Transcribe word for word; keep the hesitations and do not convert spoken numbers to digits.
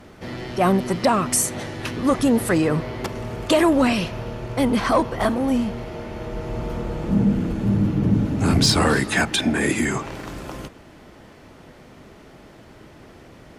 Down at the docks, looking for you. Get away and help Emily. I'm sorry, Captain Mayhew.